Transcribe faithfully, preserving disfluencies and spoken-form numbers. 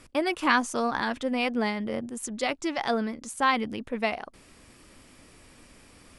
In the castle, after they had landed, the subjective element decidedly prevailed.